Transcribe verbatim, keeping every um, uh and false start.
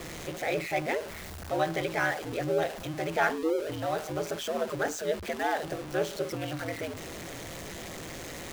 في اي حاجه. هو انت ليك ع... هو انت ليك عنده ان هو يخلص لك شغلك وبس، غير كده انت متقدرش تطلب منه حاجه تاني.